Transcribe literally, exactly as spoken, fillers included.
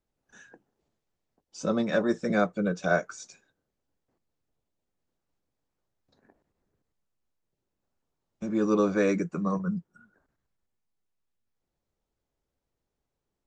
Summing everything up in a text. Maybe a little vague at the moment.